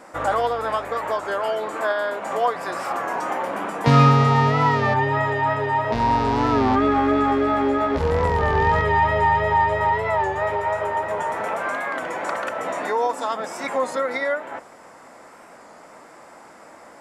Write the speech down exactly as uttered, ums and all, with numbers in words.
And all of them have got, got their own uh, voices. You also have a sequencer here.